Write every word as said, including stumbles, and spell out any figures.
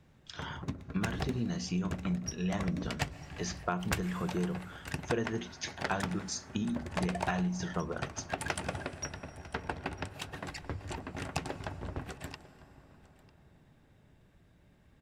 Marjorie nació en Leamington, Spa del joyero Frederick Aldous y de Alice Roberts.